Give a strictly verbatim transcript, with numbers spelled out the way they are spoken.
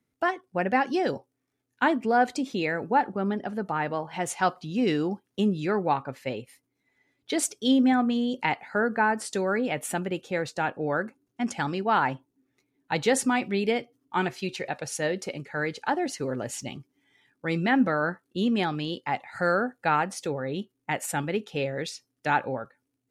But what about you? I'd love to hear what woman of the Bible has helped you in your walk of faith. Just email me at hergodstory at somebodycares dot org and tell me why. I just might read it on a future episode to encourage others who are listening. Remember, email me at hergodstory at somebodycares dot org.